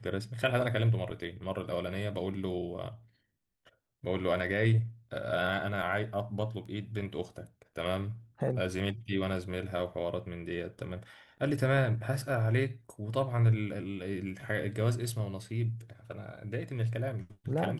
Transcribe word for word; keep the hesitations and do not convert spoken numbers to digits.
ده رسمي. خالد انا كلمته مرتين. المره الاولانيه بقول له بقول له انا جاي، آه، انا عاي... بطلب ايد بنت اختك، تمام؟ حلو. آه، زميلتي وانا زميلها وحوارات من دي، تمام. قال لي تمام هسأل عليك، وطبعا ال... ال... الح- الجواز اسمه ونصيب. فانا اتضايقت من الكلام. لا، الكلام